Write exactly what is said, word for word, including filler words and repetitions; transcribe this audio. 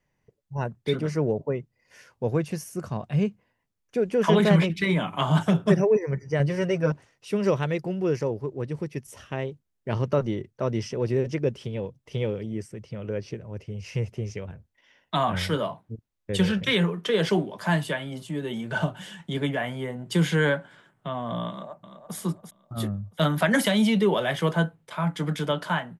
话，对，就是是的，我会我会去思考，哎，就就他为什么是是在那个，这样啊？对，他为什么是这样？就是那个凶手还没公布的时候，我会我就会去猜，然后到底到底是，我觉得这个挺有挺有意思，挺有乐趣的，我挺挺喜欢的。啊，是嗯，的，其实这对对对。也是这也是我看悬疑剧的一个一个原因，就是呃是就嗯。嗯，反正悬疑剧对我来说，它它值不值得看，